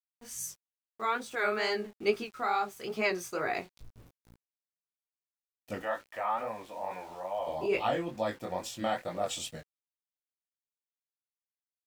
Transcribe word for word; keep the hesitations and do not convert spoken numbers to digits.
Braun Strowman, Nikki Cross, and Candice LeRae. The Garganos on Raw. Yeah. I would like them on SmackDown. That's just me.